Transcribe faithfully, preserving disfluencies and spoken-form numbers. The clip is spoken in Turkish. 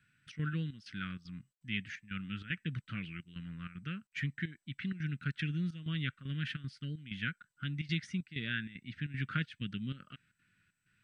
kontrollü olması lazım diye düşünüyorum özellikle bu tarz uygulamalarda. Çünkü ipin ucunu kaçırdığın zaman yakalama şansın olmayacak. Hani diyeceksin ki yani ipin ucu kaçmadı mı